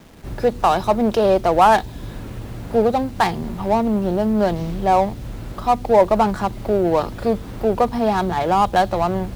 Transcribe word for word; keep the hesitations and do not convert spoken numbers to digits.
คือต่อให้เขาเป็นเกย์แต่ว่ากูก็ต้องแต่งเพราะว่ามันมีเรื่องเงินแล้วครอบครัวก็บังคับกูอ่ะคือกูก็พยายามหลายรอบแล้วแต่ว่ามัน